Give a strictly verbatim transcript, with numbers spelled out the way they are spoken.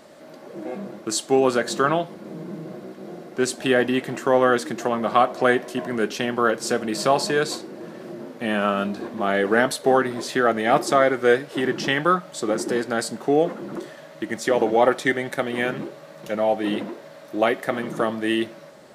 The spool is external. This P I D controller is controlling the hot plate, keeping the chamber at seventy Celsius. And my ramps board is here on the outside of the heated chamber, so that stays nice and cool. You can see all the water tubing coming in and all the light coming from the